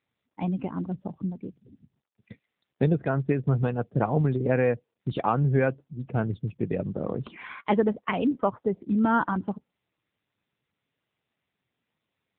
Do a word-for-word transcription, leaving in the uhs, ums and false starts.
einige andere Sachen da gibt. Wenn das Ganze jetzt nach meiner Traumlehre sich anhört, wie kann ich mich bewerben bei euch? Also das Einfachste ist immer einfach